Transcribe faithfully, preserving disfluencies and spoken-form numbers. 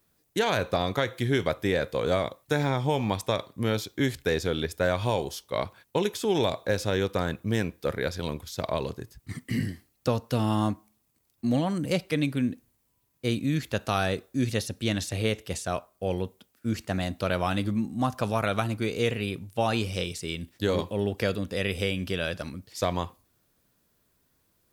jaetaan kaikki hyvä tieto ja tehdään hommasta myös yhteisöllistä ja hauskaa. Oliko sulla, Esa, jotain mentoria silloin, kun sä aloitit? Tota, mulla on ehkä niin kuin ei yhtä tai yhdessä pienessä hetkessä ollut yhtä mentoria, vaan niin kuin matkan varrella vähän niin kuin eri vaiheisiin Joo. on lukeutunut eri henkilöitä. Sama.